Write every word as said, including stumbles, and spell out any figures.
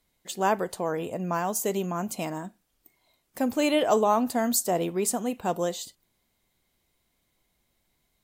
Laboratory in Miles City, Montana, completed a long-term study recently published